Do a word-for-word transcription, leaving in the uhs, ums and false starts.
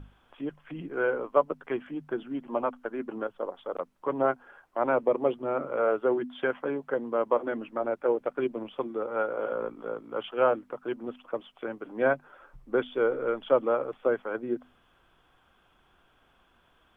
في ضبط كيفيه تزويد المناطق هذه بالماء سبع سنوات. كنا معناها برمجنا زاويه الشافعي، وكان برنامج معناها تو تقريبا وصل الاشغال تقريبا نسبه خمسة وتسعين بالمئة باش ان شاء الله الصيف هذه